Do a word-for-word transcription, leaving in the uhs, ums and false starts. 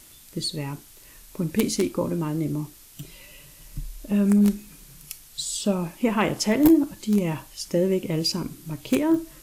desværre. På en P C går det meget nemmere. Øhm, så her har jeg tallene, og de er stadigvæk alle sammen markeret.